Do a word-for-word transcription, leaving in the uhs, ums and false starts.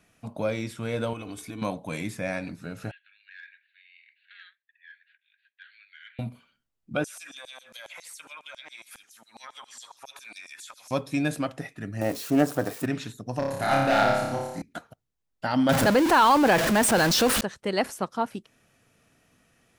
كويس، وهي دولة مسلمة وكويسة يعني في في حكم. بس اللي بحس برضه يعني في في معظم الثقافات ان الثقافات في ناس ما بتحترمهاش، في ناس ما تحترمش الثقافة بتعدي على ثقافتك عامة. طب انت عمرك مثلا شفت اختلاف ثقافي